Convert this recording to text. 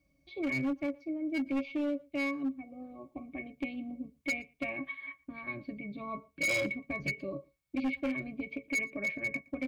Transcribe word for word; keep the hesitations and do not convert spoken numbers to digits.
আসলে আমি চাচ্ছিলাম যে দেশে একটা ভালো কোম্পানিতে এই মুহূর্তে একটা আ যদি জব এ ঢোকা যেত। বিশেষ করে আমি যে সেক্টরে পড়াশোনাটা করে